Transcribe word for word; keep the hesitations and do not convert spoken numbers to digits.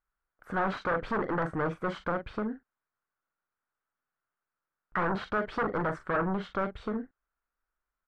Zwei Stäbchen in das nächste Stäbchen. Ein Stäbchen in das folgende Stäbchen.